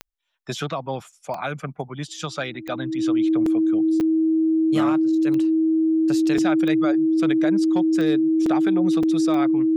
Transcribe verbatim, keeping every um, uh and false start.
Das wird aber vor allem von populistischer Seite gerne in dieser Richtung verkürzt. Ja, ja. das stimmt. Das stimmt. Deshalb vielleicht mal so eine ganz kurze Staffelung sozusagen.